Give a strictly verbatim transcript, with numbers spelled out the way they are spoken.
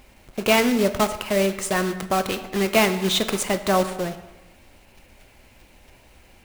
Again the apothecary examined the body, and again he shook his head dolefully.